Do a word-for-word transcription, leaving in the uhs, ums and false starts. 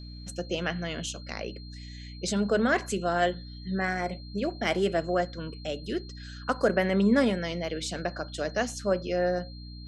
ezt a témát nagyon sokáig. És amikor Marcival már jó pár éve voltunk együtt, akkor bennem így nagyon-nagyon erősen bekapcsolt az, hogy